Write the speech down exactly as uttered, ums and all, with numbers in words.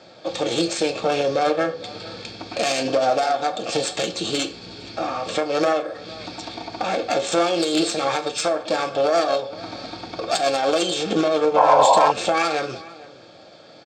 I'll put a heat sink on your motor, and uh, that'll help anticipate the heat uh, from your motor. I, I've flown these, and I'll have a chart down below, and I lasered the motor when I was done flying them